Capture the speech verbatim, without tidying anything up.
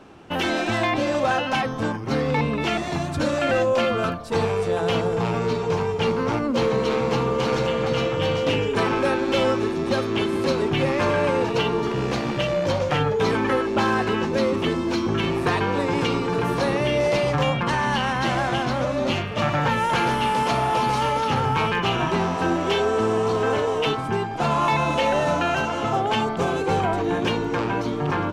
I'd like to bring to your attention that love is just a silly game. Everybody plays it exactly the same. Oh, I'm gonna give to you, sweet darling. Oh, gonna give to you.